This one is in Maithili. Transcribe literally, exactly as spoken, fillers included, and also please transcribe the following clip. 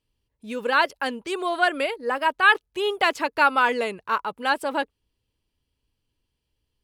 युवराज अन्तिम ओवरमे लगातार तीनटा छक्का मारलनि आ अपना सभक